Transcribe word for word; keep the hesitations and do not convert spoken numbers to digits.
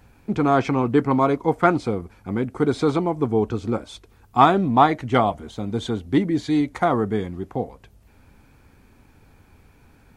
International diplomatic offensive amid criticism of the voters' list. I'm Mike Jarvis, and this is B B C Caribbean Report.